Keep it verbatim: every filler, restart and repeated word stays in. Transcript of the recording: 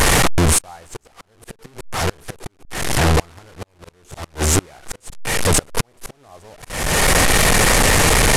size is one hundred fifty, one hundred fifty, and one hundred milliliters on the z-axis. It's a point four nozzle.